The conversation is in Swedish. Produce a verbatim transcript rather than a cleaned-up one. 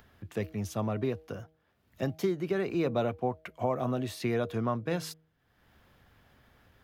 utvecklingssamarbete. En tidigare E B A-rapport har analyserat hur man bäst